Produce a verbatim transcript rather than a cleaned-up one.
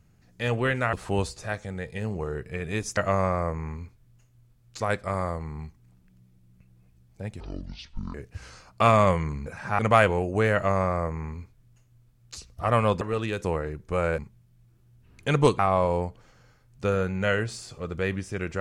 and we're not full stacking the N-word. And it's um, it's like um, thank you, Holy Spirit. Um, in the Bible where um, I don't know the really a story, but in the book how the nurse or the babysitter